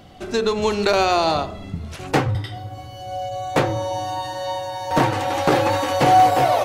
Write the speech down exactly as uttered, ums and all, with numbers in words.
तेरे मुंडा